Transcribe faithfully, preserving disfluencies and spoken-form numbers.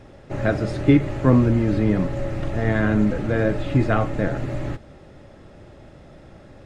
has escaped from the museum and that she's out there.